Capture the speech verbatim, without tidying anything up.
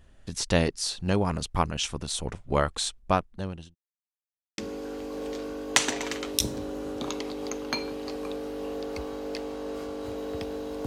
It states, no one is punished for this sort of works, but no one is...